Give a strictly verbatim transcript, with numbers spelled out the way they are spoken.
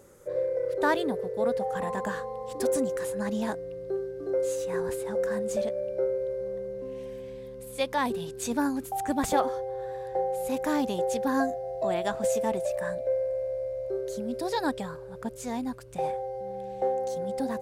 二人の心と体が一つに重なり合う幸せを感じる。世界で一番落ち着く場所、世界で一番俺が欲しがる時間。君とじゃなきゃ分かち合えなくて、君とだ